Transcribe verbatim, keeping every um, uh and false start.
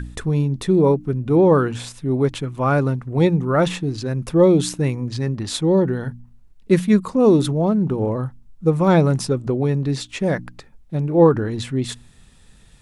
between two open doors through which a violent wind rushes and throws things in disorder. If you close one door, the violence of the wind is checked and order is restored.